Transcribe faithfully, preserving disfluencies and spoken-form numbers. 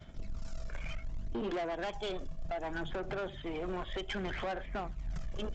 Y la verdad que para nosotros eh, hemos hecho un esfuerzo